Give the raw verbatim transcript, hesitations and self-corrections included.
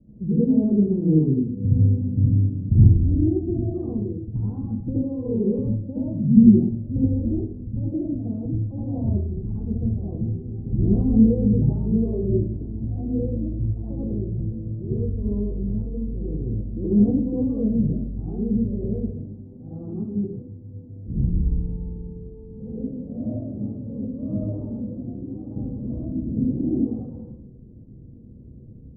Aporofobia. Medo, rejeição ou ódio à pessoa. Não é medo da violência, é medo da pobreza. Eu sou uma pessoa. Eu não sou violenta. A indiferença, ela machuca.